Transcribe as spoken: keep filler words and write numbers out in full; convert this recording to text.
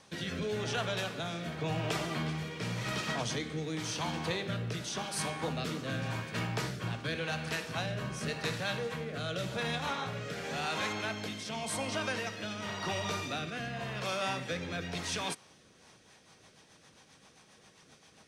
Petit cours, j'avais l'air d'un con. Quand j'ai couru chanter ma petite chanson pour Marinette, la belle la traîtresse était allée à l'opéra. Avec ma petite chanson, j'avais l'air d'un con. Ma mère, avec ma petite chanson.